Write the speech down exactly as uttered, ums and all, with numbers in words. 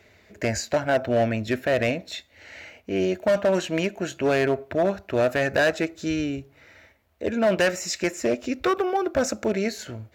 tenha se tornado um homem diferente. E quanto aos micos do aeroporto, a verdade é que ele não deve se esquecer que todo mundo passa por isso.